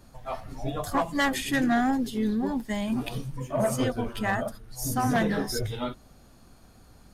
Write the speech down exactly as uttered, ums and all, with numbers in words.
trente-neuf chemin du Mont Venc, zéro quatre, cent Manosque